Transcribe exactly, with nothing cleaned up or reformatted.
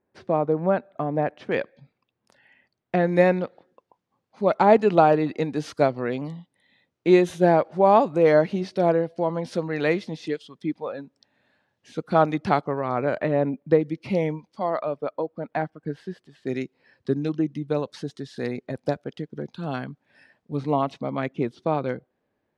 father went on that trip. And then what I delighted in discovering is that while there, he started forming some relationships with people in Sekondi Takoradi, and they became part of the Oakland Africa Sister City. The newly developed Sister City at that particular time was launched by my kid's father.